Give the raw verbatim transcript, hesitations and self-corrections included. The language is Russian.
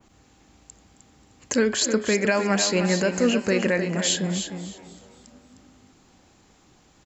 Только что поиграл в машине, да тоже поиграли в машину.